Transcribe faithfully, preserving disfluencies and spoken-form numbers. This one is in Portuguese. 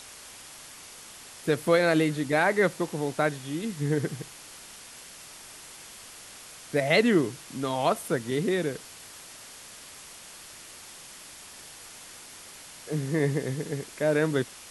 Você foi na Lady Gaga, ficou com vontade de ir? Sério? Nossa, guerreira. Caramba,